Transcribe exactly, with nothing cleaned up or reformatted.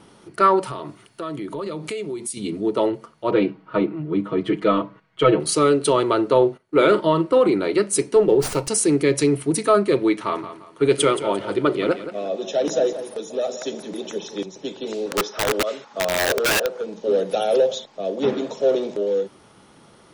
交談，但如果有機會自然互動，我哋係唔會拒絕㗎。張榮湘再問到，兩岸多年嚟一直都冇實質性嘅政府之間嘅會談，佢嘅障礙係啲乜嘢呢？